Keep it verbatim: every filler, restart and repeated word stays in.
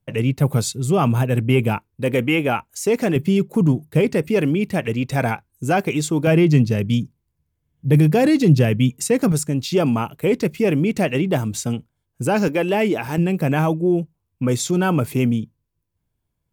ɗari takwas zuwa mahaɗar Bega. Daga Bega sai ka nufi kudu ka yi tafiyar mita ɗari tara za ka iso garejin Jabi. Daga garejin Jabi sai ka fuskanci yamma ka yi tafiyar mita ɗari da hamsin za ka ga layi a hannunka na hagu mai suna Mafemi.